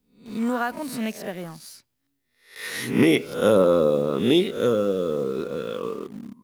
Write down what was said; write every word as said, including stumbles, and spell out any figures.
Il nous raconte son expérience. Mais, euh, mais, euh, euh,